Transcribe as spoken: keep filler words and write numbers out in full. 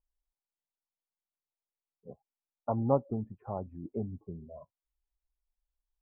I'm not going to charge you anything now.